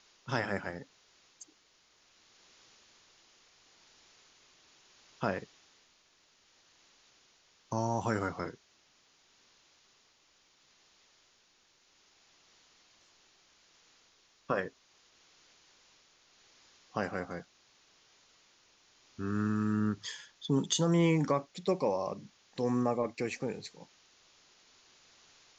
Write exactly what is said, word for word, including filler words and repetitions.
はいはいはい。はい。ああ、はいはいはい。はい。はいはいはい。うーん。その、ちなみに楽器とかはどんな楽器を弾くんですか？